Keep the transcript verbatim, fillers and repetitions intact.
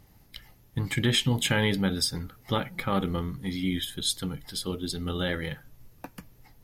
In traditional Chinese medicine, black cardamom is used for stomach disorders and malaria.